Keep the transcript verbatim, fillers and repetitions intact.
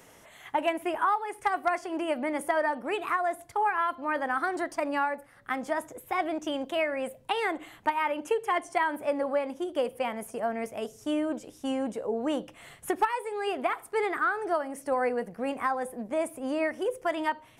Against the always tough rushing D of Minnesota, Greet Ellis tore off more than one hundred ten yards on just seventeen carries, and by adding two touchdowns in the win, he gave fantasy owners a huge, huge week. Surprisingly, that's been an ongoing story with Greet Ellis this year. He's putting up